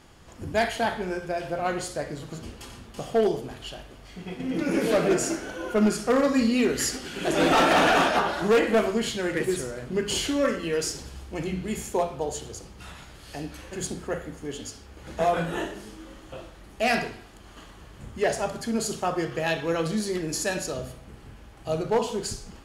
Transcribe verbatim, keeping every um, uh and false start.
The Max Shachtman that, that, that I respect is because the whole of Max Shachtman. from, his, from his early years as a great revolutionary to his mature years when he rethought Bolshevism and drew some correct conclusions. Um, Andy. Yes, opportunist is probably a bad word. I was using it in the sense of uh, the Bolsheviks